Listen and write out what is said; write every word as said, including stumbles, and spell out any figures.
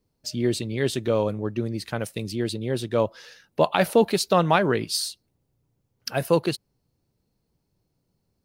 years and years ago, and we're doing these kind of things years and years ago. But I focused on my race. I focused